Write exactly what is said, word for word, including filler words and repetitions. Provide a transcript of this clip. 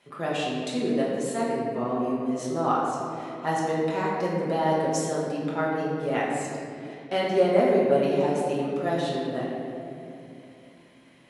Impression two that the second volume is lost has been packed in the bag of some departing guest, and yet everybody has the impression that